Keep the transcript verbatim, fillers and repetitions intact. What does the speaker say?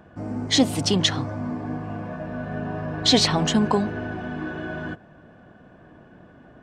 是紫禁城，是长春宫。